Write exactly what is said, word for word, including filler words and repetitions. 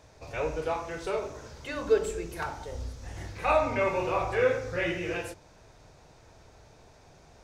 How is the doctor so? Do good, sweet captain. Come, noble doctor, pray thee let's